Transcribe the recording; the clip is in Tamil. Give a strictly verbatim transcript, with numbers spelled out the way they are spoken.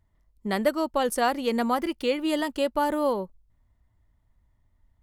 நந்தகோபால் சார் என்ன மாதிரி கேள்வி எல்லாம் கேட்பாரோ?